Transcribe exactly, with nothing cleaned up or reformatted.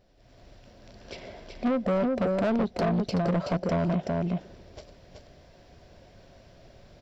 Ого, попали, танки грохотали.